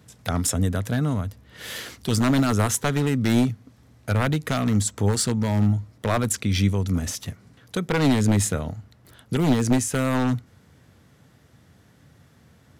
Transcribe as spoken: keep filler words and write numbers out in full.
Tam sa nedá trénovať. To znamená, zastavili by radikálnym spôsobom plavecký život v meste. To je prvý nezmysel. Druhý nezmysel,